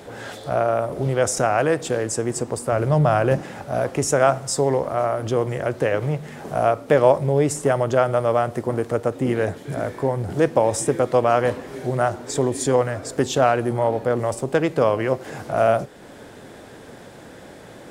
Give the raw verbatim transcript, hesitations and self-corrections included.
uh, universale, cioè il servizio postale normale, uh, che sarà solo a giorni alterni, uh, però noi stiamo già andando avanti con le trattative uh, con le poste per trovare una soluzione speciale di nuovo per il nostro territorio. Uh,